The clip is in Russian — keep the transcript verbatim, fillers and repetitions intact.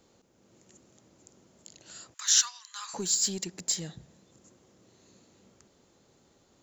пошел нахуй сири где